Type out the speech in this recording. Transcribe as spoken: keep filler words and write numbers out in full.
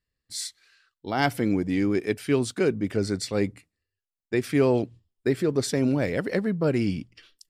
laughing with you, it feels good because it's like they feel they feel the same way. Every, everybody